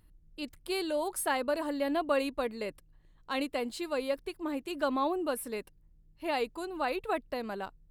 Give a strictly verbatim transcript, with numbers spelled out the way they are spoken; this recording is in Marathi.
इतके लोक सायबर हल्ल्यानं बळी पडलेत आणि त्यांची वैयक्तिक माहिती गमावून बसलेत हे ऐकून वाईट वाटतंय मला.